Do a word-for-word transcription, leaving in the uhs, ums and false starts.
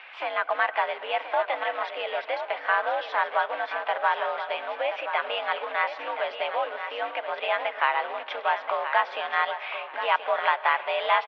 En la comarca del Bierzo tendremos cielos despejados, salvo algunos intervalos de nubes y también algunas nubes de evolución que podrían dejar algún chubasco ocasional ya por la tarde. Las